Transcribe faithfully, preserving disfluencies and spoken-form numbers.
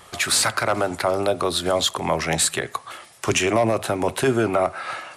sakramentalnego związku małżeńskiego. Podzielono te motywy na